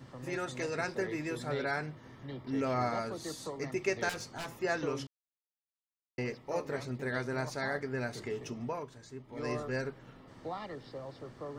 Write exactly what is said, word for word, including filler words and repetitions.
deciros que durante el vídeo saldrán las etiquetas hacia los eh, otras entregas de la saga de las que he hecho un box, así podéis ver